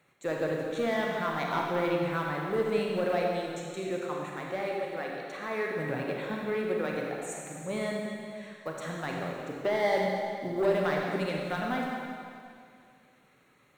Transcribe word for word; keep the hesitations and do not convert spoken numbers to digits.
Do I go to the gym? How am I operating? How am I living? What do I need to do to accomplish my day? When do I get tired? When do I get hungry? When do I get that second win? What time am I going to bed? What am I putting in front of my